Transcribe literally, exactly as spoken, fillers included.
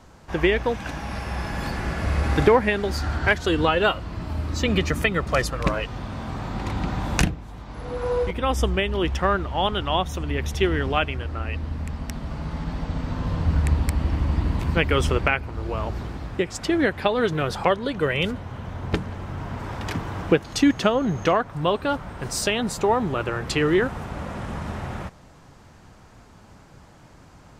the vehicle, the door handles actually light up, so you can get your finger placement right. You can also manually turn on and off some of the exterior lighting at night. That goes for the back one as well. The exterior color is known as Hartley Green, with two-tone dark mocha and sandstorm leather interior.